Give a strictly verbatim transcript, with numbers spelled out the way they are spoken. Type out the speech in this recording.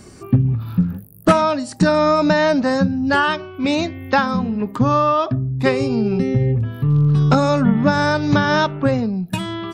Police come and then knock me down. Cocaine all around my brain.